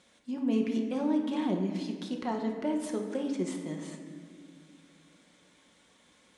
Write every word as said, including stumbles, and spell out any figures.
You may be ill again if you keep out of bed so late as this.